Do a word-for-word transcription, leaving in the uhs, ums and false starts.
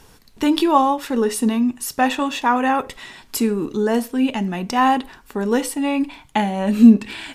Thank you all for listening. Special shout out to Leslie and my dad for listening, and